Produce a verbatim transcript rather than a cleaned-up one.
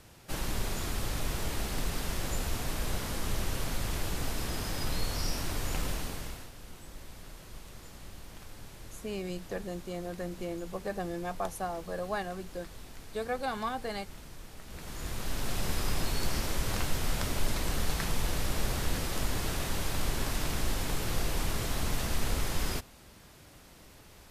Sí, Víctor, te entiendo, te entiendo, porque también me ha pasado. Pero bueno, Víctor, yo creo que vamos a tener...